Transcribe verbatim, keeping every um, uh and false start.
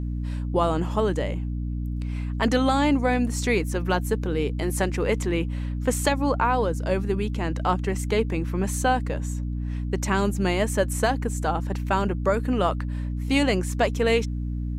while on holiday. And a lion roamed the streets of Vladsipoli in central Italy for several hours over the weekend after escaping from a circus. The town's mayor said circus staff had found a broken lock, fueling speculation